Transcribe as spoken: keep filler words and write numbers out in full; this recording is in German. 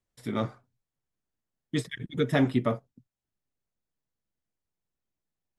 du noch? Bist du ein guter Timekeeper?